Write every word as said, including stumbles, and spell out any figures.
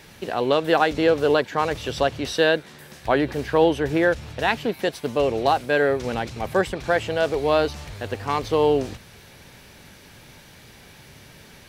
I love the idea of the electronics, just like you said. All your controls are here. It actually fits the boat a lot better. When I, my first impression of it was that the console